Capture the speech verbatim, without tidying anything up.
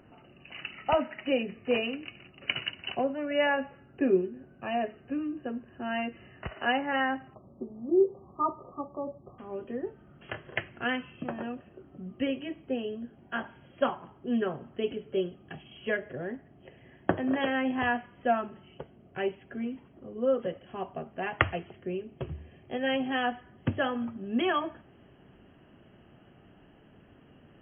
Okay, thing. Also, we have spoon. I have spoon sometimes. I have sweet hot chocolate powder. I have biggest thing, a salt. No, biggest thing, a sugar. And then I have some ice cream, a little bit top of that ice cream. And I have some milk.